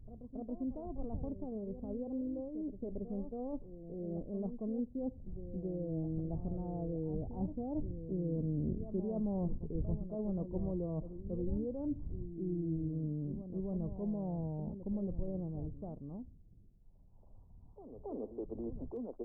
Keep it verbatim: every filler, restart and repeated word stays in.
representado por la fuerza de Javier Milei, se presentó eh, en los comicios de la jornada de ayer. Eh, queríamos eh, consultar, bueno, cómo lo, lo vivieron y, y bueno, cómo, cómo lo pueden analizar, ¿no? Bueno, se verificó una